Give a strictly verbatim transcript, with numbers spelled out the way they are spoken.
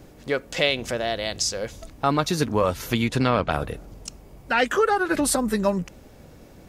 You're paying for that answer. How much is it worth for you to know about it? I could add a little something on